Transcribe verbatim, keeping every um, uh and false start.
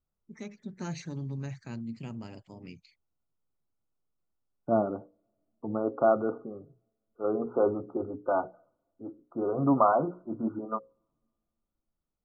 O que é que tu tá achando do mercado de trabalho atualmente? Cara, o mercado, assim, eu enxergo que ele tá querendo mais, exigindo